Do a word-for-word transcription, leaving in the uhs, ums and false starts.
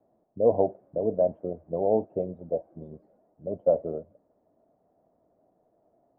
No hope, no adventure, no old kings or destinies, no treasure.